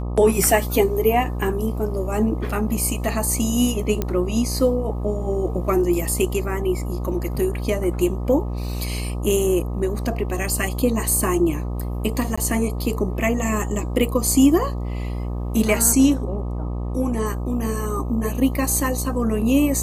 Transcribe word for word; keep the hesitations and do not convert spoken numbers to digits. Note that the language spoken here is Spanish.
Oye, ¿sabes qué, Andrea? A mí cuando van, van visitas así de improviso o, o cuando ya sé que van y, y como que estoy urgida de tiempo, eh, me gusta preparar, ¿sabes qué? Lasaña. Estas lasañas que compráis las la precocidas y le hacís una, una, una rica salsa boloñesa.